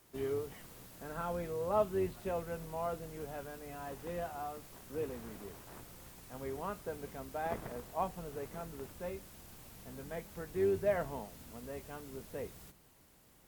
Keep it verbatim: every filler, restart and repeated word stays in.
you, and how we love these children more than you have any idea of. Really, we do. And we want them to come back as often as they come to the States and to make Purdue their home when they come to the States.